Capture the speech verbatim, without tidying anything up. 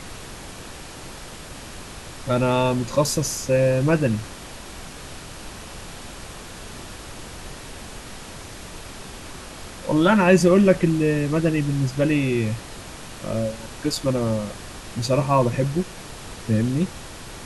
انا متخصص آه، مدني. والله انا عايز اقول لك ان مدني بالنسبه لي آه، قسم انا بصراحه بحبه، فاهمني.